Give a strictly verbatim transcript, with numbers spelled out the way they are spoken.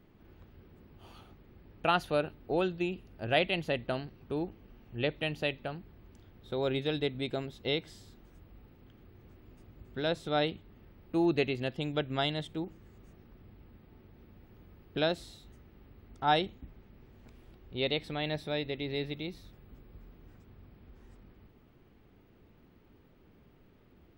transfer all the right hand side term to left hand side term. So our result that becomes x plus y, two that is nothing but minus two, plus I, here x minus y, that is as it is.